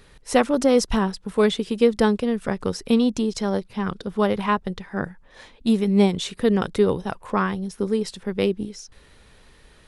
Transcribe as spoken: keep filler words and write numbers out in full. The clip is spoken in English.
Several days passed before she could give Duncan and Freckles any detailed account of what had happened to her. Even then, she could not do it without crying as the least of her babies.